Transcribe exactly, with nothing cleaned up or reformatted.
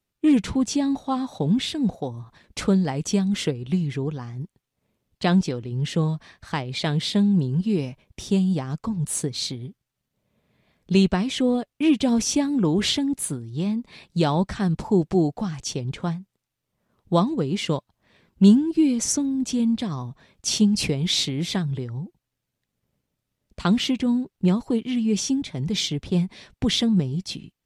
日出江花红胜火，春来江水绿如蓝。张九龄说：“海上生明月，天涯共此时。”李白说：“日照香炉生紫烟，遥看瀑布挂前川。”王维说：“明月松间照，清泉石上流。”唐诗中描绘日月星辰的诗篇不胜枚举，